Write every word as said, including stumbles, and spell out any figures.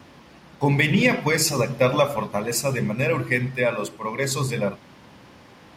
Convenía pues adaptar la fortaleza de manera urgente a los progresos del arte.